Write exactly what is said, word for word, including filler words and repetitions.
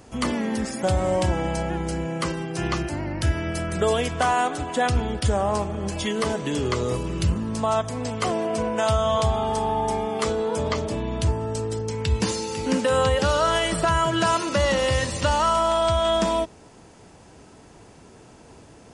Sau đôi tám trăng tròn chứa đường mắt nâu. Đời ơi sao lắm bề